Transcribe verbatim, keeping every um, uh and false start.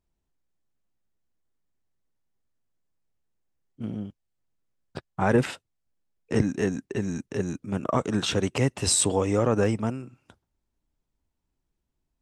مم. عارف، ال ال ال ال من أ- الشركات الصغيرة دايما.